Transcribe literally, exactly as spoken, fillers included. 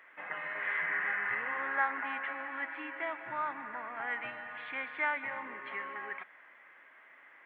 在荒漠里写下永久的